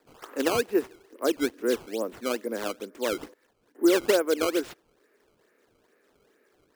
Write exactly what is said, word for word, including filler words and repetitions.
And I just, I just dressed once, not going to happen twice. We also have another